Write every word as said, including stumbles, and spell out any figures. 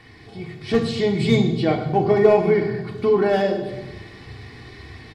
takich przedsięwzięciach pokojowych, które